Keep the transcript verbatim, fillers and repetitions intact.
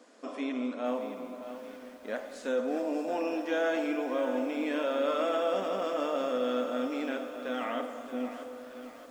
في الأرض يحسبهم الجاهل أغنياء من التعفف